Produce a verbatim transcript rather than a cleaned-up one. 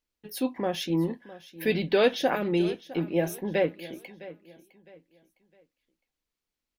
Zugmaschinen für die deutsche Armee im Ersten Weltkrieg.